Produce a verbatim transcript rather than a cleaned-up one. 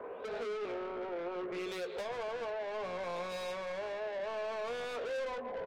بلقاء